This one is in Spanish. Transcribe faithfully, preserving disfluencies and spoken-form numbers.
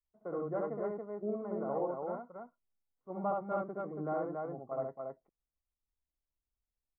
pero ya que ves, ves una y la otra, son bastante similares como para, para que